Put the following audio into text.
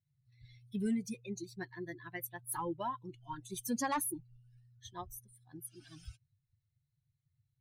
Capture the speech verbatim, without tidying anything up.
Gewöhne dir endlich mal an, deinen Arbeitsplatz sauber und ordentlich zu hinterlassen, schnauzte Franz ihn an.